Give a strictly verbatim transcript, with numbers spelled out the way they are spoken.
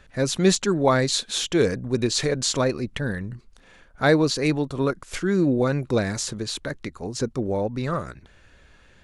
As Mister Weiss stood with his head slightly turned, I was able to look through one glass of his spectacles at the wall beyond.